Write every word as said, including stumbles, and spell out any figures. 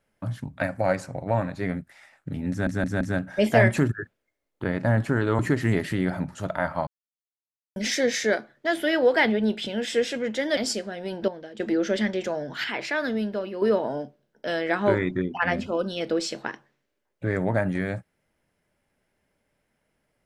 啊什么？哎呀，不好意思，我忘了这个名字，字字字，没事儿。但是确实对，但是确实都确实也是一个很不错的爱好。是是，那所以我感觉你平时是不是真的很喜欢运动的？就比如说像这种海上的运动，游泳，呃，然后对对对打篮球，你也都喜欢。对，我感觉。